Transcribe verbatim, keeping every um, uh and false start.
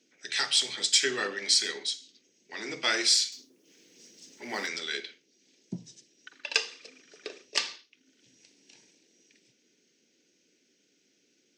The capsule has two O-ring seals, one in the base and one in the lid.